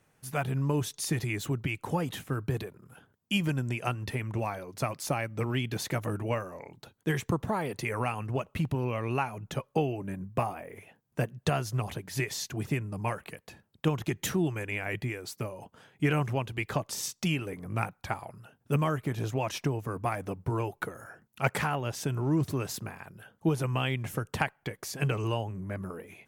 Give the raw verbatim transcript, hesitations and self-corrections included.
that in most cities would be quite forbidden. Even in the untamed wilds outside the rediscovered world, there's propriety around what people are allowed to own and buy. That does not exist within the market. Don't get too many ideas, though. You don't want to be caught stealing in that town. The market is watched over by the broker, a callous and ruthless man who has a mind for tactics and a long memory.